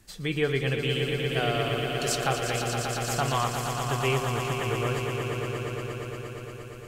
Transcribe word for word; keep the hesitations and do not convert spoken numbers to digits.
This video we're going to be uh, discovering some of the ways in which you can reverse